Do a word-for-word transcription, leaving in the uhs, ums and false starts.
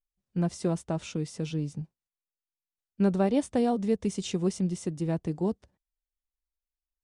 на всю оставшуюся жизнь. На дворе стоял две тысячи восемьдесят девятый год,